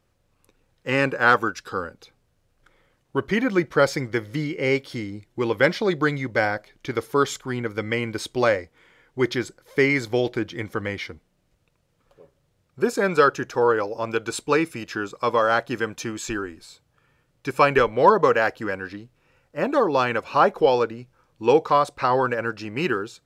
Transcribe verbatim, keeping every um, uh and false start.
and average current. Repeatedly pressing the V A key will eventually bring you back to the first screen of the main display, which is phase voltage information. This ends our tutorial on the display features of our AccuVim two series. To find out more about AccuEnergy and our line of high-quality, low-cost power and energy meters,